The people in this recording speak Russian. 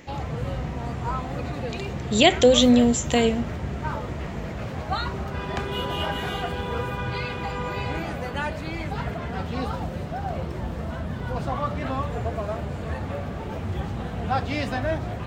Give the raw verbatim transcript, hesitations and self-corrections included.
Я тоже не устаю. Na Disney, né?